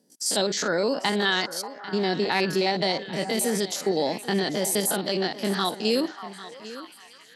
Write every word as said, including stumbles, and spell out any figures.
so true. And that, you know, the idea that, that this is a tool and that this is something that can help you